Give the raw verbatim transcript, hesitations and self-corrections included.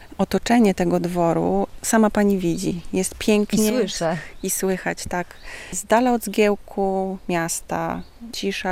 Otoczenie tego dworu sama pani widzi. Jest pięknie. I słyszę. I słychać, tak. Z dala od zgiełku miasta, cisza,